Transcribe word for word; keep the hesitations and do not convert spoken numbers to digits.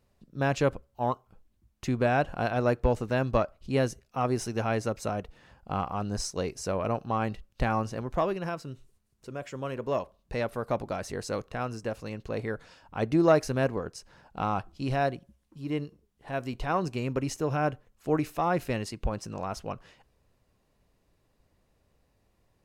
matchup aren't too bad. I, I like both of them, but he has obviously the highest upside uh, on this slate. So I don't mind Towns, and we're probably going to have some some extra money to blow, pay up for a couple guys here. So Towns is definitely in play here. I do like some Edwards. Uh, he had he didn't have the Towns game, but he still had forty-five fantasy points in the last one.